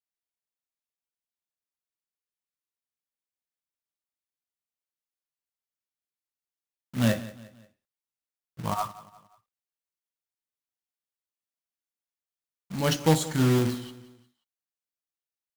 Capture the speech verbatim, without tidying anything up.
Ouais. Bah, moi, je pense que